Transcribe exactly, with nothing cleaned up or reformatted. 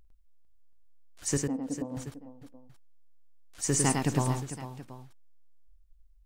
Susceptible. Susceptible.